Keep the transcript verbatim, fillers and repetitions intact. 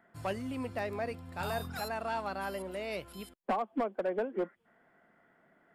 பள்ளி மிட்டாய் மாதிரி கலர் கலரா வராளுங்களே. டாஸ்மாக் கடைகள்